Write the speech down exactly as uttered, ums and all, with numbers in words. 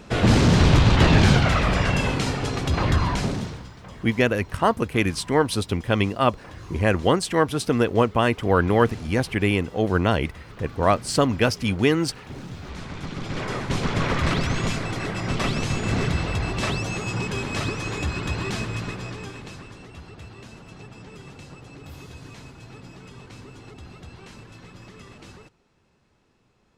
We've got a complicated storm system coming up. We had one storm system that went by to our north yesterday and overnight that brought some gusty winds.